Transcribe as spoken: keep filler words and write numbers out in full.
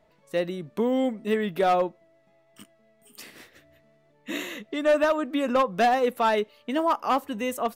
Steady. Boom. Here we go. You know, that would be a lot better if I... You know what? After this, after